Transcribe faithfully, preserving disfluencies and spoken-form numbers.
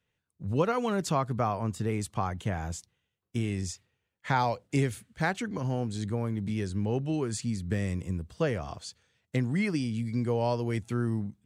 What I want to talk about on today's podcast is how if Patrick Mahomes is going to be as mobile as he's been in the playoffs, and really you can go all the way through